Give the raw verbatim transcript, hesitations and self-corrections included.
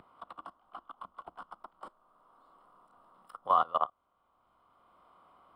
Whatever.